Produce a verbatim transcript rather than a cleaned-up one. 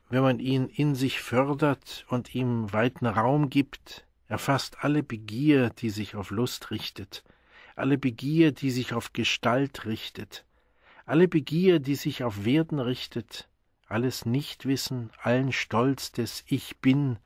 wenn man ihn in sich fördert und ihm weiten Raum gibt, erfasst alle Begier, die sich auf Lust richtet, alle Begier, die sich auf Gestalt richtet, alle Begier, die sich auf Werden richtet, alles Nichtwissen, allen Stolz des Ich Bin,